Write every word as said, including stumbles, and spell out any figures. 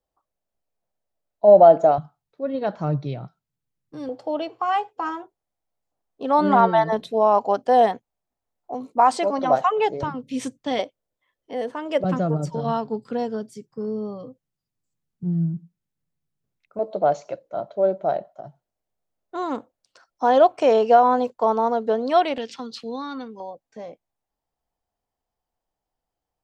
어, 맞아. 토리가 닭이야. 음, 도리 파이탄. 이런 음, 라면을 좋아하거든. 어, 맛이 그것도 그냥 맛있지. 삼계탕 비슷해. 예, 맞아, 삼계탕도 맞아. 좋아하고 그래가지고. 음, 그것도 맛있겠다. 토리파에타. 응. 아, 이렇게 얘기하니까 나는 면 요리를 참 좋아하는 것 같아.